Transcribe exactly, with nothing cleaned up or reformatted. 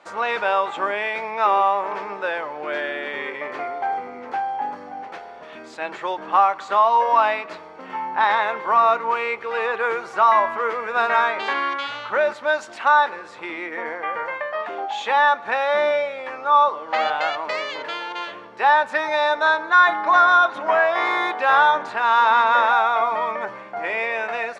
Sleigh bells ring on their way. Central Park's all white, and Broadway glitters all through the night. Christmas time is here, champagne all around, dancing in the nightclubs way downtown. In this